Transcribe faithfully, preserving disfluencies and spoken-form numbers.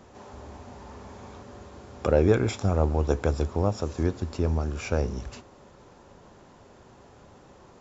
проверочная работа пятый класс ответы тема лишайник